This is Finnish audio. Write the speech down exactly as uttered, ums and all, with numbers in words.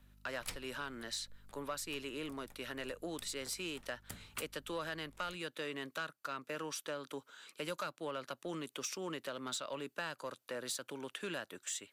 ajatteli Hannes, kun Vasili ilmoitti hänelle uutisen siitä, että tuo hänen paljotöinen tarkkaan perusteltu ja joka puolelta punnittu suunnitelmansa oli pääkortteerissa tullut hylätyksi.